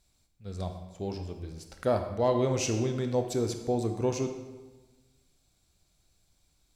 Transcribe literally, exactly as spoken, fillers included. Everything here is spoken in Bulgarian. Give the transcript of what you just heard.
Не знам, сложно за бизнес. Така, Благо имаше win-win опция да си ползва гроша.